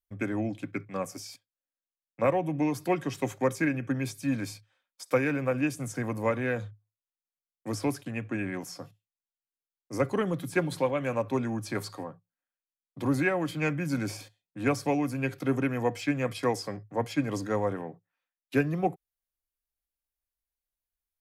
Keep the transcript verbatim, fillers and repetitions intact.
на переулке пятнадцать. Народу было столько, что в квартире не поместились. Стояли на лестнице и во дворе. Высоцкий не появился. Закроем эту тему словами Анатолия Утевского. Друзья очень обиделись. Я с Володей некоторое время вообще не общался, вообще не разговаривал. Я не мог